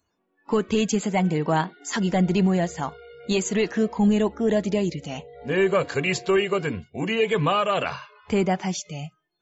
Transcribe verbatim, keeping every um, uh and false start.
곧 대제사장들과 서기관들이 모여서 예수를 그 공회로 끌어들여 이르되, 네가 그리스도이거든 우리에게 말하라. 대답하시되,